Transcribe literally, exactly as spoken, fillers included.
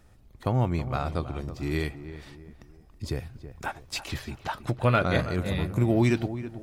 경험이 많아서 그런지 이제 나는 지킬 수 있다. 굳건하게. 네, 이렇게 네. 그리고 오히려 또